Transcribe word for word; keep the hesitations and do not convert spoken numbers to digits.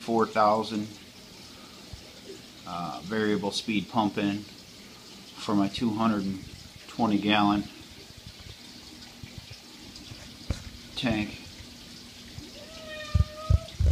four thousand uh, variable speed pump in for my two hundred twenty gallon tank.